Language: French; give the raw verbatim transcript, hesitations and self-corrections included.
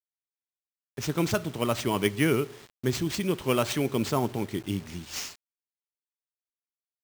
Et c'est comme ça notre relation avec Dieu, mais c'est aussi notre relation comme ça en tant qu'Église.